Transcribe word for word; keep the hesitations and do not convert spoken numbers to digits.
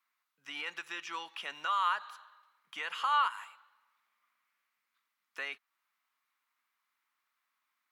the individual cannot get high. They